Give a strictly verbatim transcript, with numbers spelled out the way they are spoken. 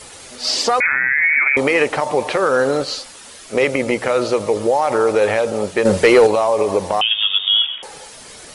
Some we made a couple turns, maybe because of the water that hadn't been bailed out of the bottom.